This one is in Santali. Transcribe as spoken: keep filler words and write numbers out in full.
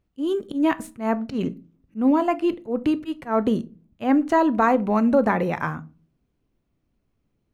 ᱤᱧ ᱤᱧᱟᱜ ᱥᱱᱟᱯᱰᱤᱞ ᱱᱚᱣᱟ ᱞᱟᱹᱜᱤᱫ ᱳ ᱴᱤ ᱯᱤ ᱠᱟᱹᱣᱰᱤ ᱮᱢᱪᱟᱞ ᱵᱟᱭ ᱵᱚᱱᱫᱚ ᱫᱟᱲᱮᱭᱟᱜᱼᱟ ᱾